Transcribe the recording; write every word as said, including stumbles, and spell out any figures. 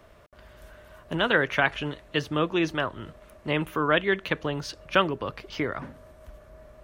Another attraction is Mowgli's Mountain, named for Rudyard Kipling's "Jungle Book" hero.